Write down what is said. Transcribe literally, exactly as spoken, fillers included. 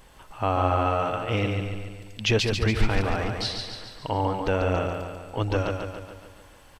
Uh, and just a brief highlight on the on the